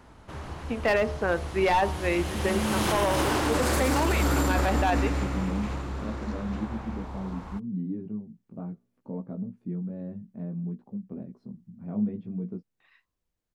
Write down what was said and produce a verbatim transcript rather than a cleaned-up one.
interessantes e às vezes eles não colocam tudo que tem no livro, não é verdade? É, o nível de detalhe de um livro para colocar num filme é, é muito complexo. Realmente, muitas